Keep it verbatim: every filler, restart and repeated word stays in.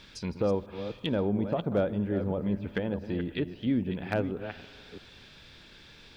And so, you know, when we talk about injuries and what it means for fantasy, it's huge, and it has